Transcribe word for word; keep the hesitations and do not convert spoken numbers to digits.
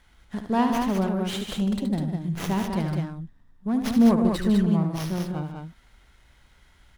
At last, however, she came to them and sat down once more between them on the sofa.